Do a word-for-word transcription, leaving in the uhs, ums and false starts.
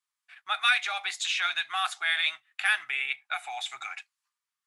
My, my job is to show that mask wearing can be a force for good.